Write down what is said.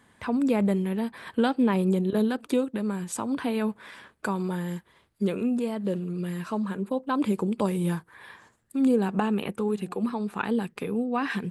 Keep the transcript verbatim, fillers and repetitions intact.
thống gia đình rồi đó. Lớp này nhìn lên lớp trước để mà sống theo. Còn mà những gia đình mà không hạnh phúc lắm thì cũng tùy à. Giống như là ba mẹ tôi thì cũng không phải là kiểu quá hạnh